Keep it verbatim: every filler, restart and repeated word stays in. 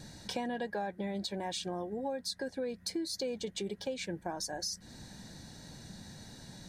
Canada Gardner International Awards go through a two-stage adjudication process.